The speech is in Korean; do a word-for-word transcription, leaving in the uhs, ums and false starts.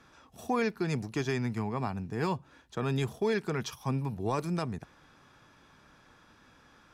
호일끈이 묶여져 있는 경우가 많은데요. 저는 이 호일끈을 전부 모아둔답니다.